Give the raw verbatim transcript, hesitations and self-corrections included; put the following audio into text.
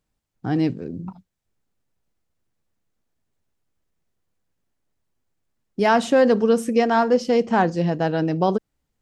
Hani ya şöyle burası genelde şey tercih eder hani balık.